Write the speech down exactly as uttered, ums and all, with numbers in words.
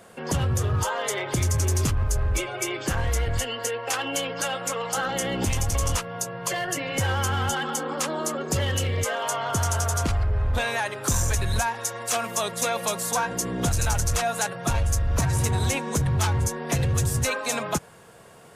twelve fuck swat, busting all the bells out the box. I just hit a lick with the box, and then put the stick in the box.